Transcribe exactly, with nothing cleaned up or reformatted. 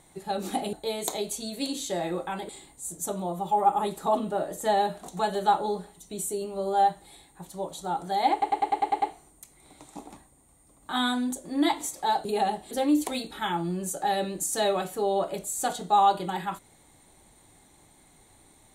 It is a T V show and it's somewhat of a horror icon, but uh, whether that will be seen, we'll uh, have to watch that there. And next up here, it was only three pounds, um, so I thought it's such a bargain, I have